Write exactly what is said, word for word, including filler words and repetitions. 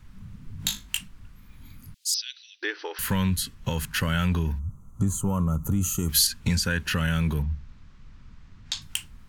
Circle dey for front of triangle. This one are three shapes inside triangle.